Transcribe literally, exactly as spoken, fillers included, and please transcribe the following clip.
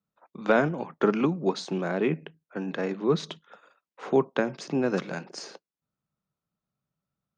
Van Otterloo was married and divorced four times in Netherlands.